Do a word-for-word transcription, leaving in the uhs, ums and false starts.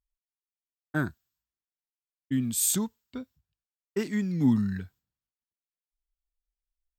un. Une soupe et une moule.